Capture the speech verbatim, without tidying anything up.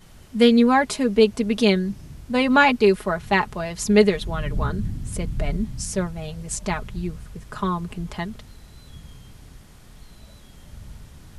"Then you are too big to begin, though you might do for a fat boy if Smithers wanted one," said Ben, surveying the stout youth with calm contempt.